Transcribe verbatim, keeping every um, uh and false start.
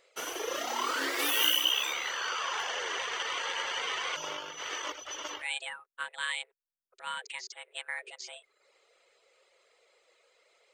Radio online. Broadcasting emergency.